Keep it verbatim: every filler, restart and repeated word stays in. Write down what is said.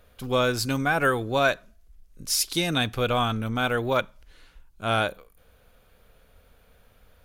was no matter what skin I put on, no matter what uh,